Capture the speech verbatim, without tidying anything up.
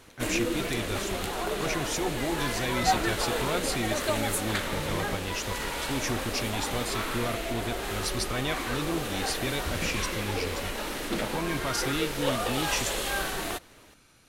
общепита и досуга. В общем, все будет зависеть от ситуации. Вице-премьер Голикова дала понять, что в случае ухудшения ситуации ку ар коды распространят на другие сферы общественной жизни. Напомним, последние дни чисто...